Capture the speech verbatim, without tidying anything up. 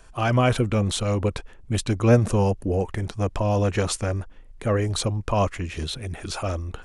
I might have done so, but Mister Glenthorpe walked into the parlour just then, carrying some partridges in his hand.